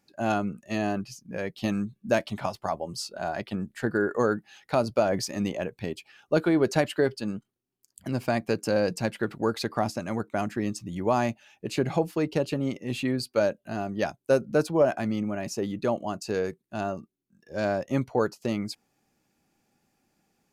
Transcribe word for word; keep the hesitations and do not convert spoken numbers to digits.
um, and uh, can that can cause problems. Uh, it can trigger or cause bugs in the edit page. Luckily, with TypeScript and and the fact that uh, TypeScript works across that network boundary into the U I, it should hopefully catch any issues. But um, yeah, that, that's what I mean when I say you don't want to uh, uh, import things